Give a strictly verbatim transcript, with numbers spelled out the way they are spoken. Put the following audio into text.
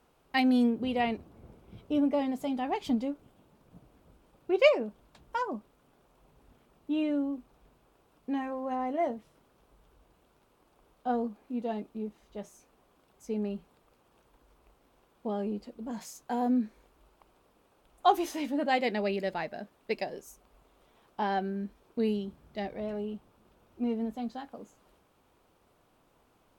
I mean, we don't even go in the same direction, do we? We do. Oh. You know where I live? Oh, you don't. You've just seen me while you took the bus. Um, obviously, because I don't know where you live either. Because um, we don't really move in the same circles.